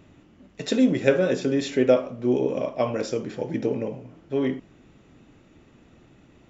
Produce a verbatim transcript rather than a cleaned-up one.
actually we haven't actually straight up do uh arm wrestle before we don't know so we